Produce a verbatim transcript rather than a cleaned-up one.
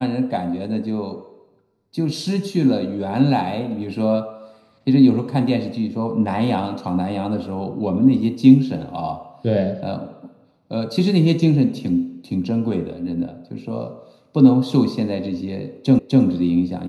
让人感觉的就就失去了原来，比如说，其实有时候看电视剧说南洋闯南洋的时候，我们那些精神啊，对，呃呃，其实那些精神挺挺珍贵的，真的，就是说不能受现在这些政政治的影响。